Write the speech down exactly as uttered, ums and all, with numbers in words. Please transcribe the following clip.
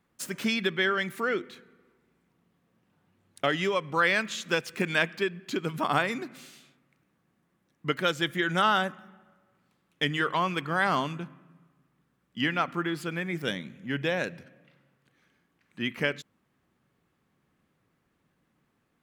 What's the key to bearing fruit? Are you a branch that's connected to the vine? Because if you're not, and you're on the ground, you're not producing anything. You're dead. Do you catch?